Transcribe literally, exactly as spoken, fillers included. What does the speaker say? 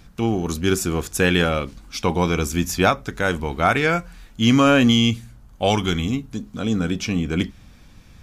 То, разбира се, в целия що годе развит свят, така и в България, има едни органи, нали, наричани дали